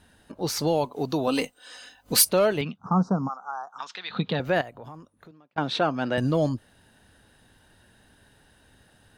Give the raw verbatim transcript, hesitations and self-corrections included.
och svag och dålig. Och Sterling, han känner man, äh, han ska vi skicka iväg och han kunde man kanske använda i någon